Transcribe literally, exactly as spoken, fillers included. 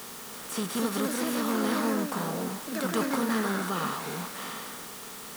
Cítím v ruce jeho lehonkou, dokonalou váhu.